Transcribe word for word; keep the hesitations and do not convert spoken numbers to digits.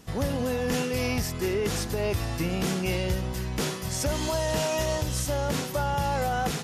When we're least expecting it, somewhere in some far